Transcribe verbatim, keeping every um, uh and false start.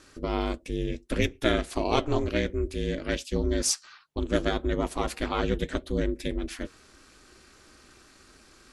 über die dritte Verordnung reden, die recht jung ist. Und wir werden über VfGH-Judikatur im Themenfeld